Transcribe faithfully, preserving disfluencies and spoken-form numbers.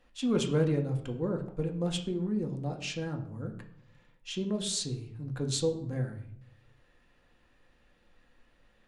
She was ready enough to work, but it must be real, not sham work. She must see and consult Mary.